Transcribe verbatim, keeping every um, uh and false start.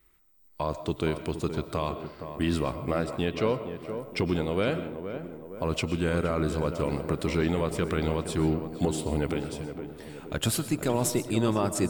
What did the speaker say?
A toto je v podstate tá výzva. Nájsť niečo, čo bude nové, ale čo bude aj realizovateľné, pretože inovácia pre inováciu moc toho neprinesie. A čo sa týka vlastne inovácie,